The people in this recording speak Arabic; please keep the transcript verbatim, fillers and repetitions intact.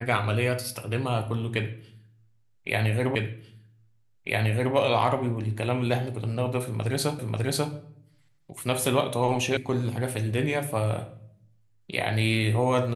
حاجة عملية تستخدمها كله كده. يعني غير كده، يعني غير بقى العربي والكلام اللي احنا كنا بناخده في المدرسة في المدرسة وفي نفس الوقت هو مش هي كل حاجة في الدنيا. ف يعني هو